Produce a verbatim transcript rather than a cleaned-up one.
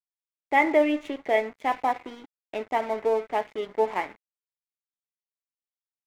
tandoori chicken, chapati, and tamago kake gohan.